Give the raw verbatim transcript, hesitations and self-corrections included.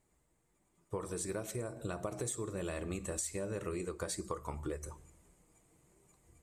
Por desgracia, la parte sur de la ermita se ha derruido casi por completo.